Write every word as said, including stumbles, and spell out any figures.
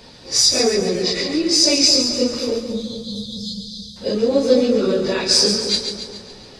Experiment, can you say something for me? A Northern England accent.